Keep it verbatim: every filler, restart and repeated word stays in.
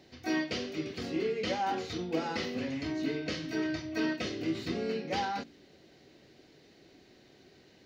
E siga a sua frente. E siga